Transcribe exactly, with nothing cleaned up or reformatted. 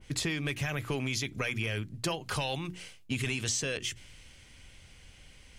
to mechanical music radio dot com. You can either search